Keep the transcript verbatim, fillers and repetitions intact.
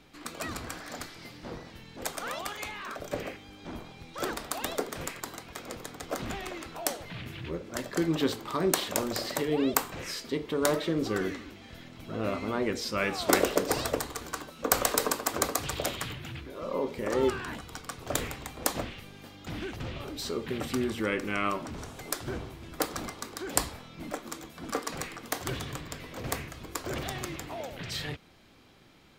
What? I couldn't just punch. I was hitting stick directions, or uh, when I get side switched, it's okay. I'm so confused right now.